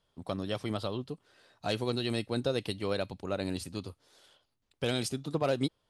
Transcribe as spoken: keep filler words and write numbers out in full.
cuando ya fui más adulto, ahí fue cuando yo me di cuenta de que yo era popular en el instituto. Pero en el instituto para mí